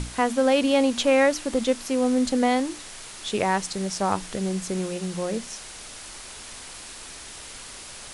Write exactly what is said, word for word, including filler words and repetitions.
"Has the lady any chairs for the gypsy woman to mend?" she asked in a soft and insinuating voice.